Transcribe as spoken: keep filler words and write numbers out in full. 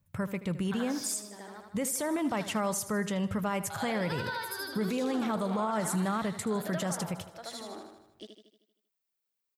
Perfect obedience? This sermon by Charles Spurgeon provides clarity, revealing how the law is not a tool for justification.